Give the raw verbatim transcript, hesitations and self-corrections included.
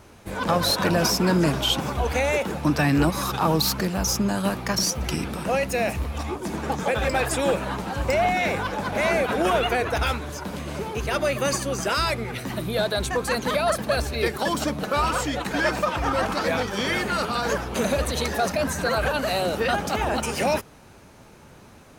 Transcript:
Ausgelassene Menschen. Okay. Und ein noch ausgelassenerer Gastgeber. Leute, hört mir mal zu. Hey, hey, Ruhe, verdammt. Ich habe euch was zu sagen. Ja, dann spuck's endlich aus, Percy. Der große Percy Clifton möchte eine ja. Rede halten. Hört sich jedenfalls ganz danach an, Al. Und ich hoffe...